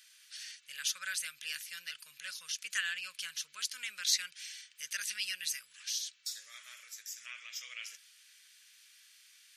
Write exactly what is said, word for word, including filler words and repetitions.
de las obras de ampliación del complejo hospitalario que han supuesto una inversión de trece millones de euros. Se van a recepcionar las obras de...